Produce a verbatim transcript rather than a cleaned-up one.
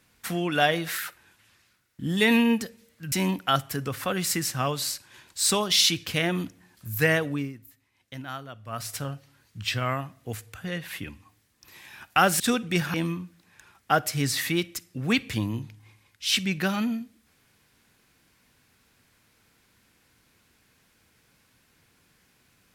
full life, learned at the Pharisee's house, so she came there with an alabaster jar of perfume. As she stood behind him at his feet, weeping, she began